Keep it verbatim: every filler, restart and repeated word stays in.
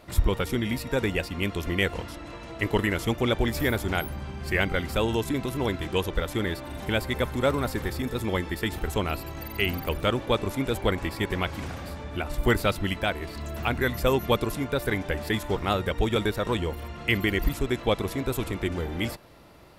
explotación ilícita de yacimientos mineros. En coordinación con la Policía Nacional, se han realizado doscientas noventa y dos operaciones en las que capturaron a setecientas noventa y seis personas e incautaron cuatrocientas cuarenta y siete máquinas. Las fuerzas militares han realizado cuatrocientas treinta y seis jornadas de apoyo al desarrollo en beneficio de cuatrocientas ochenta y nueve mil